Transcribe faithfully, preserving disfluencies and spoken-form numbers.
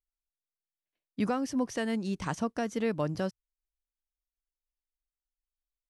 유광수 목사는 이 다섯 가지를 먼저